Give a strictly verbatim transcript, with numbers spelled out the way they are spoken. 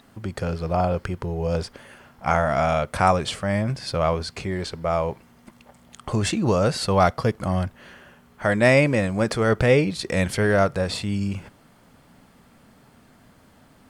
because a lot of people was our uh, college friends. So I was curious about who she was. So I clicked on her name and went to her page and figured out that she